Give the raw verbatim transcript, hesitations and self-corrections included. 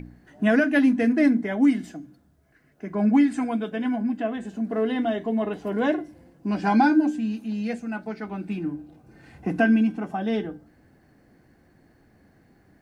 Ni hablar que al intendente, a Wilson, que con Wilson cuando tenemos muchas veces un problema de cómo resolver, nos llamamos y, y es un apoyo continuo. Está el ministro Falero.